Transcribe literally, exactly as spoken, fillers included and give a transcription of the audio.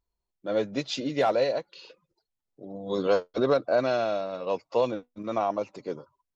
ما مديتش ايدي على اي اكل، وغالبا انا غلطان ان انا عملت كده.